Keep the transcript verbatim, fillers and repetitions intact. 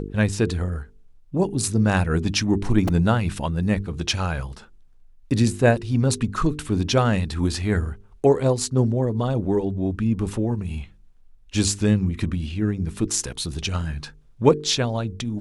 And I said to her, "What was the matter that you were putting the knife on the neck of the child?" "It is that he must be cooked for the giant who is here, or else no more of my world will be before me." Just then we could be hearing the footsteps of the giant. "What shall I do